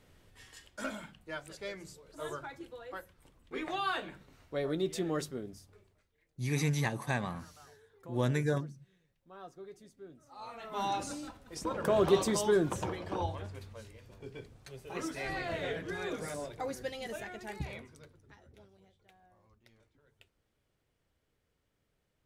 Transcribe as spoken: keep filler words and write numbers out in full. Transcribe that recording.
Yeah, this game's over. We won. Wait, we need two more spoons. 一个星期还快吗？我那个。Miles, go get two spoons. Boss. Cole, get two spoons. Are we spinning it a second time too?